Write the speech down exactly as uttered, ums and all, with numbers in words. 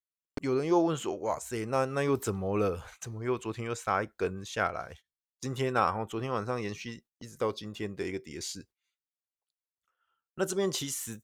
有人又问说，哇塞，那那又怎么了？怎么又昨天又杀一根下来？今天啊，然后昨天晚上延续一直到今天的一个跌势。那这边其实